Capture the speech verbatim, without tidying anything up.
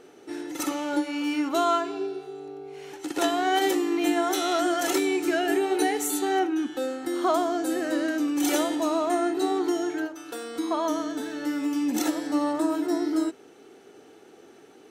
Vay vay, ben yari görmesem halim yaman olur, halim yaman olur.